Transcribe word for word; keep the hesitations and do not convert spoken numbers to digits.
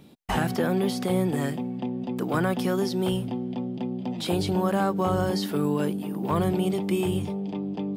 Have to understand that the one I killed is me, changing what I was for what you wanted me to be.